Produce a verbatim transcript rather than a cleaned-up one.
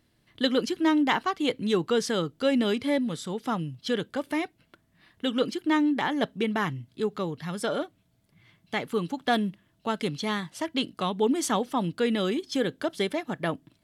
Lực lượng chức năng đã phát hiện nhiều cơ sở cơi nới thêm một số phòng chưa được cấp phép. Lực lượng chức năng đã lập biên bản yêu cầu tháo dỡ. Tại phường Phúc Tân, qua kiểm tra xác định có bốn mươi sáu phòng cơi nới chưa được cấp giấy phép hoạt động.